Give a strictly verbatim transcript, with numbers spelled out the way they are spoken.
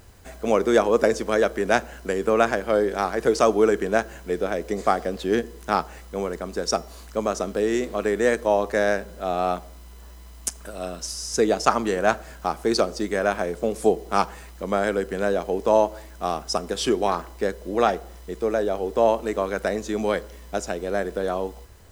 咁我哋都有好多弟兄姊妹喺入邊咧，嚟到咧係去啊喺退修會裏邊咧嚟到係敬拜緊主啊！咁我哋感謝神。咁啊神俾我哋呢一個嘅誒誒四日三夜咧啊，非常之嘅咧係豐富啊！咁啊喺裏邊咧有好多啊神嘅説話嘅鼓勵，亦都咧有好多呢個嘅弟兄姊妹一齊嘅咧，亦都有